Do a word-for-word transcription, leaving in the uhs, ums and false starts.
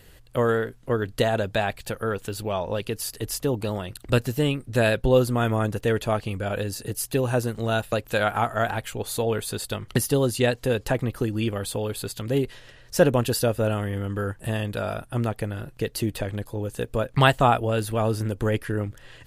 or or data back to Earth as well. Like it's it's still going. But the thing that blows my mind that they were talking about is it still hasn't left like the our, our actual solar system. It still is yet to technically leave our solar system. They said a bunch of stuff that I don't remember, and uh, I'm not going to get too technical with it. But my thought was, while I was in the break room